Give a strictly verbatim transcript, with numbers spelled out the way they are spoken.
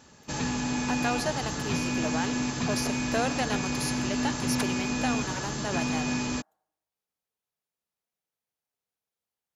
A causa de la crisi global, el sector de la motocicleta experimenta una gran davallada.